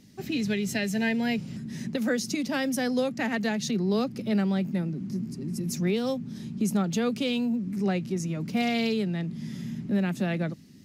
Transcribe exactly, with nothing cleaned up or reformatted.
coffee is what he says. And I'm like, the first two times I looked, I had to actually look. And I'm like, no, it's real. He's not joking. Like, is he okay? And then, and then after that, I got